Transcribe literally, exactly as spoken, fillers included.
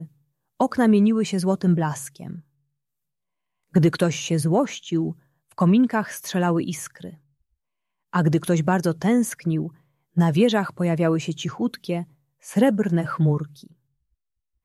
Okna mieniły się złotym blaskiem. Gdy ktoś się złościł, w kominkach strzelały iskry. A gdy ktoś bardzo tęsknił, na wieżach pojawiały się cichutkie, srebrne chmurki.